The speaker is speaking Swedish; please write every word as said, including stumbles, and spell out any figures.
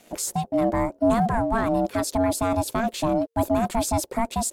Step number number one in customer satisfaction with mattresses purchased